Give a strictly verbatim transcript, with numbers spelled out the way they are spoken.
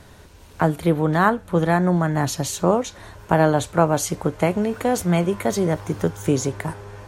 El tribunal podrà nomenar assessors per a les proves psicotècniques, mèdiques i d'aptitud física.